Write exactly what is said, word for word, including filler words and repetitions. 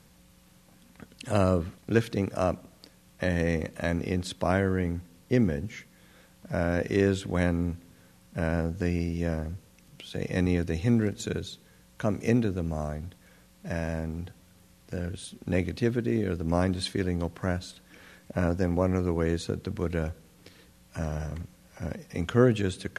of lifting up a, an inspiring image uh, is when uh, the, uh, say, any of the hindrances come into the mind and there's negativity or the mind is feeling oppressed, uh, then one of the ways that the Buddha uh, uh, encourages to